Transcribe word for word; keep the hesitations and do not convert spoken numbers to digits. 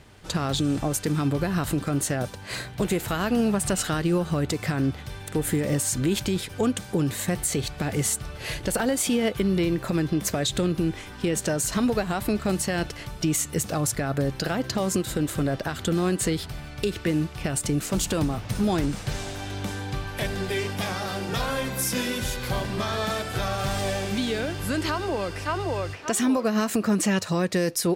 aus dem Hamburger Hafenkonzert. Und wir fragen, was das Radio heute kann, wofür es wichtig und unverzichtbar ist. Das alles hier in den kommenden zwei Stunden. Hier ist das Hamburger Hafenkonzert. Dies ist Ausgabe dreitausendfünfhundertachtundneunzig. Ich bin Kerstin von Stürmer. Moin. N D R neunzig Komma drei. Wir sind Hamburg. Hamburg. Das Hamburger Hafenkonzert heute zu